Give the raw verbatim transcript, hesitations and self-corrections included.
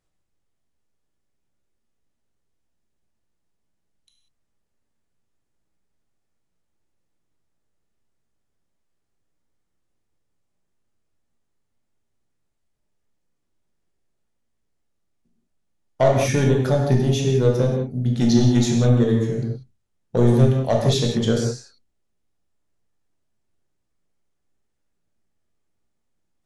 Abi şöyle kamp dediğin şey zaten bir geceyi geçirmen gerekiyor. O yüzden ateş yakacağız.